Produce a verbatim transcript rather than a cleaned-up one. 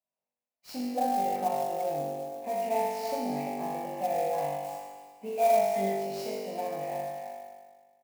Some lovely across the room, her dress shimmering under the fairy lights. The air seemed to shift around her.